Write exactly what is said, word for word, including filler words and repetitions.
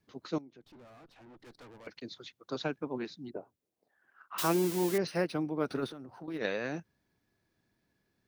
북송 조치가 잘못됐다고 밝힌 소식부터 살펴보겠습니다. 한국의 새 정부가 들어선 후에